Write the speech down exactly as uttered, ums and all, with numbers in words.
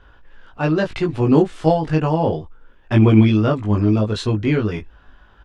I left him for no fault at all, and when we loved one another so dearly,